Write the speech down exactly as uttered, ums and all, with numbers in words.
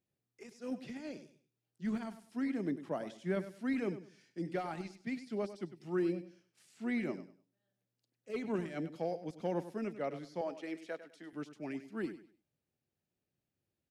It's okay. You have freedom in Christ. You have freedom in God. He speaks to us to bring freedom. Abraham called, was called a friend of God, as we saw in James chapter two, verse twenty-three.